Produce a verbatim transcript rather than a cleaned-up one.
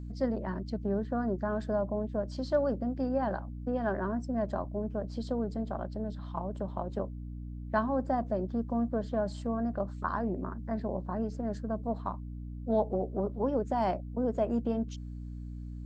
这里啊，就比如说你刚刚说到工作，其实我已经毕业了，毕业了，然后现在找工作，其实我已经找了真的是好久好久。然后在本地工作是要说那个法语嘛，但是我法语现在说的不好，我我我我有在，我有在一边